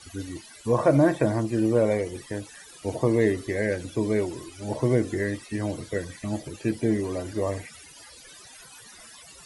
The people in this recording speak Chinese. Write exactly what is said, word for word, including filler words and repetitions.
自己。我很难想象，就是未来有一天，我会为别人做为我，我会为别人牺牲我的个人生活，这对于我来说还是